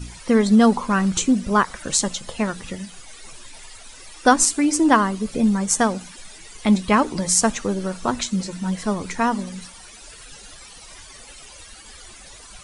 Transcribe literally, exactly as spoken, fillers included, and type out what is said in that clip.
There is no crime too black for such a character. Thus reasoned I within myself, and doubtless such were the reflections of my fellow travelers.